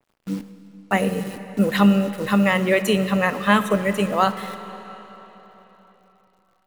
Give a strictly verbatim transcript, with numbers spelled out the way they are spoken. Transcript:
ไปหนูทำหนูทำงานเยอะจริงทำงานกับห้าคนก็จริงแต่ว่า